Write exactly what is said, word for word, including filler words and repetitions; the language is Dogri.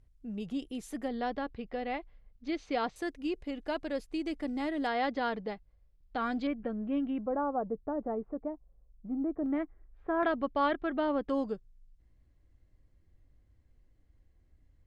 मिगी इस गल्ला दा फिकर ऐ जे सियासत गी फिरकापरस्ती दे कन्नै रलाया जा'रदा ऐ तां जे दंगें गी बढ़ावा दित्ता जाई सकै जिं'दे कन्नै साढ़ा बपार प्रभावत होग।